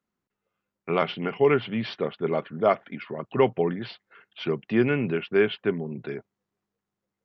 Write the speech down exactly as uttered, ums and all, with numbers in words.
Las mejores vistas de la ciudad y su acrópolis se obtienen desde este monte.